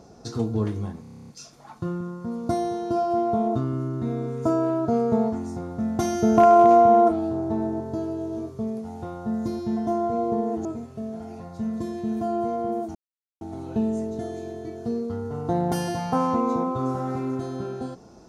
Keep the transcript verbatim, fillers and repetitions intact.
It's called Worried Man.